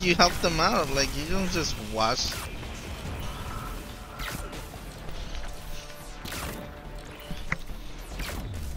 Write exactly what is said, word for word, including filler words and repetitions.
You help them out, like you don't just watch.